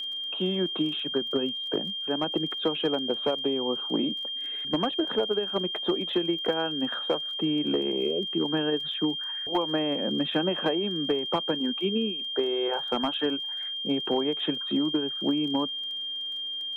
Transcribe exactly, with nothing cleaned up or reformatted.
קיו יו טי שבבריסבן, למדתי מקצוע של הנדסה ביו-רפואית. ממש בתחילת הדרך המקצועית שלי כאן נחשפתי ל... הייתי אומר איזשהו אירוע משנה חיים בפאפה ניו גיני, בהשמה של פרויקט של ציוד רפואי מאוד